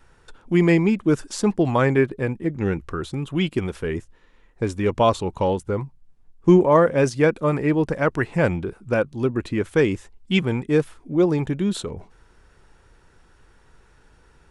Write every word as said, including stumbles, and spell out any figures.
We may meet with simple-minded and ignorant persons, weak in the faith, as the Apostle calls them, who are as yet unable to apprehend that liberty of faith, even if willing to do so.